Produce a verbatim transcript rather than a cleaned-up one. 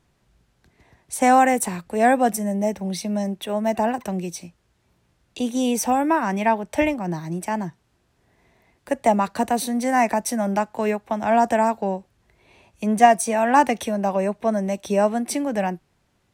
세월에 자꾸 엷어지는 내 동심은 좀에 달랐던 기지. 이기 설마 아니라고 틀린 건 아니잖아. 그때 막 하다 순진하게 같이 논다고 욕본 얼라들 하고 인자 지 얼라들 키운다고 욕보는 내 귀여운 친구들한테